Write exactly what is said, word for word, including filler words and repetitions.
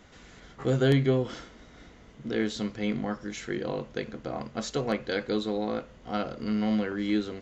But there you go. There's some paint markers for y'all to think about. I still like Decos a lot. I normally reuse them